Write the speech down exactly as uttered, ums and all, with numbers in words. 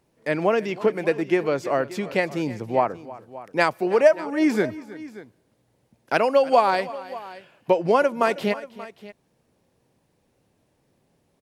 And one of the equipment that they give us are two canteens of water. Now, for whatever reason, I don't know why, but one of my can